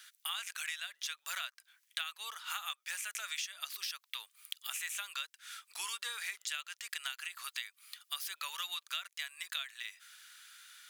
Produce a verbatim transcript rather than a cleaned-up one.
आज घडीला जगभरात टागोर हा अभ्यासाचा विषय असू शकतो असे सांगत गुरुदेव हे जागतिक नागरिक होते असे गौरवोद्गार त्यांनी काढले.